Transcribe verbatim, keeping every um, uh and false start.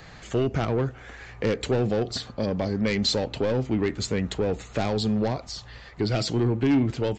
full power at twelve volts uh, by the name Salt twelve. We rate this thing twelve thousand watts because that's what it'll do. twelve